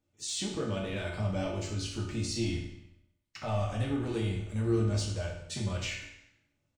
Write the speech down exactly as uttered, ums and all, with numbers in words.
Super Monday Night Combat, which was for P C. Uh, I never really, I never really messed with that too much.